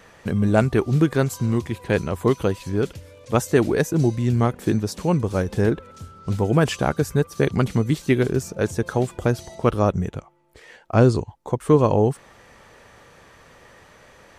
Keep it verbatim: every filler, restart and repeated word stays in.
im Land der unbegrenzten Möglichkeiten erfolgreich wird, was der U S-Immobilienmarkt für Investoren bereithält und warum ein starkes Netzwerk manchmal wichtiger ist als der Kaufpreis pro Quadratmeter. Also, Kopfhörer auf.